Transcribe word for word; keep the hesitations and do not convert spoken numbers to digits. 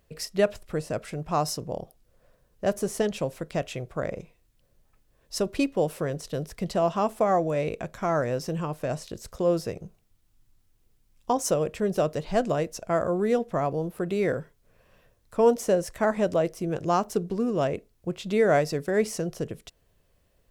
makes depth perception possible. That's essential for catching prey. So people, for instance, can tell how far away a car is and how fast it's closing. Also, it turns out that headlights are a real problem for deer. Cohen says car headlights emit lots of blue light, which deer eyes are very sensitive to.